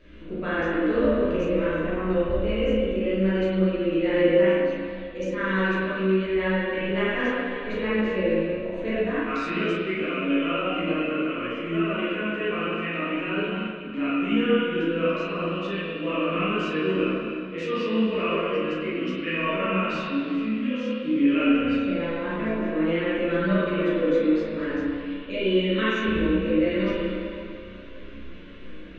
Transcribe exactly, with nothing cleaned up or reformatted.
Ocupan todo porque van cerrando hoteles y tienen una disponibilidad de plazas. Esa disponibilidad de plazas es la que se oferta Así lo y explica la delegada Pilar Bernabe. Ciudad de Alicante, Valencia Capital, Gandía y desde la pasada noche Guardamar del Segura. Esos son por ahora los destinos, pero habrá más municipios y migrantes. esperar plazas que se vayan activando en las próximas semanas. El máximo que tenemos